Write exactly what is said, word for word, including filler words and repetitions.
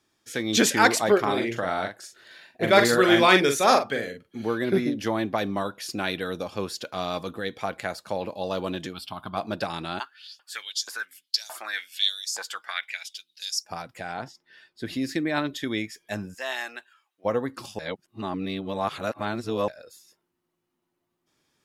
singing Just two expertly. iconic tracks. We've expertly lined this up, babe. We're going to be joined by Mark Snyder, the host of a great podcast called All I Want to Do Is Talk About Madonna, so which is a, definitely a very sister podcast to this podcast. So he's going to be on in two weeks. And then, what are we calling?